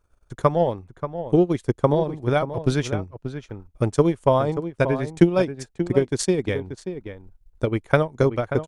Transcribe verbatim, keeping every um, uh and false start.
to come on, to come on, always to come on without opposition, opposition, until we find that it is too late to go to sea again, that we cannot go back at